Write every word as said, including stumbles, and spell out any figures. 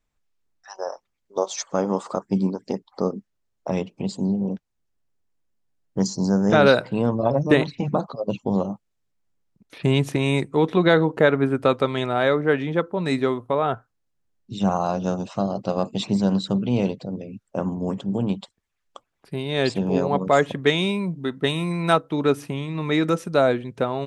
Verdade. Nossos pais vão ficar pedindo o tempo todo. A gente precisa ver. Precisa ver isso. Cara, Tinha várias tem. músicas bacanas por lá. Sim, sim. Outro lugar que eu quero visitar também lá é o Jardim Japonês, já ouviu falar? Já, já ouvi falar, tava pesquisando sobre ele também. É muito bonito. Sim, é Você tipo vê uma algumas parte fotos. bem, bem natura assim, no meio da cidade. Então,